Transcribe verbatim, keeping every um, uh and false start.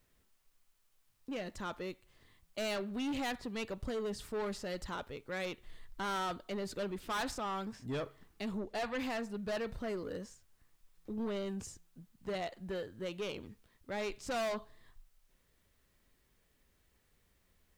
yeah, topic. And we have to make a playlist for said topic, right? Um, and it's going to be five songs. Yep. And whoever has the better playlist wins that the that game, right? So